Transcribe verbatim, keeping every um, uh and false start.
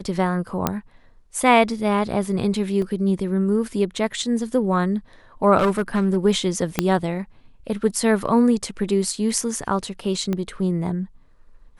de Valancourt, said that as an interview could neither remove the objections of the one or overcome the wishes of the other, it would serve only to produce useless altercation between them.